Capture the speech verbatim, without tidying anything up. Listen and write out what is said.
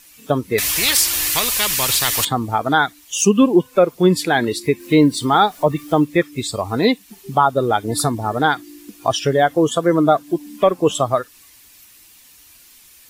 एकदम तेत्तीस हल्का वर्षाको सम्भावना। सुदूर उत्तर क्वीन्सल्यान्ड स्थित केन्समा अधिकतम तेत्तीस रहने, बादल लाग्ने सम्भावना। अस्ट्रेलियाको सबैभन्दा उत्तरको शहर